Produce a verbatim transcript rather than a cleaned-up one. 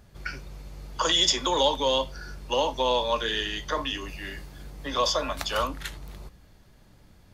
佢以前都攞過攞過我哋金瑤魚呢個新聞獎。